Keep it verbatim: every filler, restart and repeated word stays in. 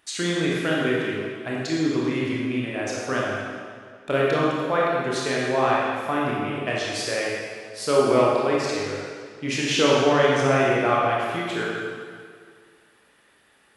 Extremely friendly of you. I do believe you mean it as a friend. But I don't quite understand why, finding me, as you say, so well placed here, you should show more anxiety about my future